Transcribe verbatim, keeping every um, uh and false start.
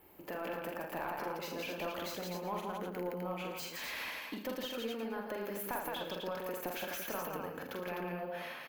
i teoretyka teatru. Myślę, że te określenia można by było mnożyć. I to też czujemy na tej wystawie, że to był artysta wszechstronny, któremu